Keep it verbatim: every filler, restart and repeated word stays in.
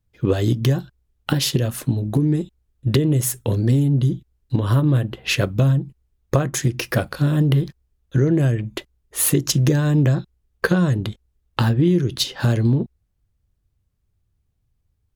Bayiga, Ashraf Mugume, Dennis Omendi, Muhammad Shaban, Patrick Kakande, Ronald Sekiganda kandi abiruki harimu